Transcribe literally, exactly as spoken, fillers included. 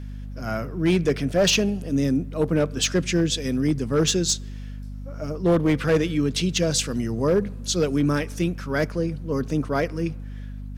uh, read the confession and then open up the scriptures and read the verses. Uh, Lord, we pray that you would teach us from your word so that we might think correctly, Lord, think rightly,